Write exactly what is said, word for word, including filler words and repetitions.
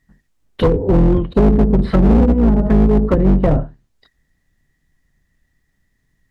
तो उनके तो कुछ समझ नहीं आ रहा था वो करें क्या।